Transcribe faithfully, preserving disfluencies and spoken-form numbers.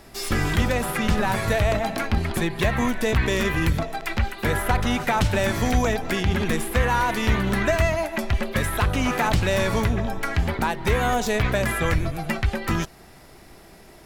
Si vivez si la terre, c'est bien pour te vivre. Fais ça qui caple vous et puis laissez la vie rouler. Fais ça qui caple vous, pas déranger personne.